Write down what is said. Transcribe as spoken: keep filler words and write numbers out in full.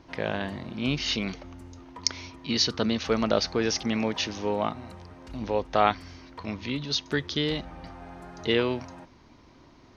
enfim. Isso também foi uma das coisas que me motivou a voltar com vídeos, porque eu